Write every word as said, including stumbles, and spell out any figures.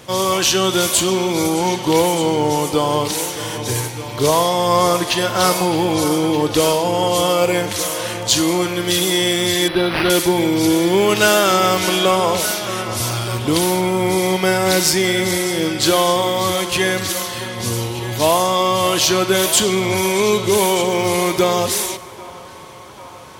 شده تو گودار انگار که عمو داره جون میده زبونم لا معلومه از اینجا که غوغا شده تو گودار